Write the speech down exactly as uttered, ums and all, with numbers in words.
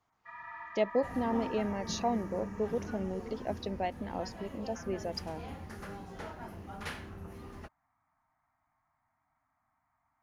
Der Burgname, ehemals Schauenburg, beruht vermutlich auf dem weiten Ausblick in das Wesertal.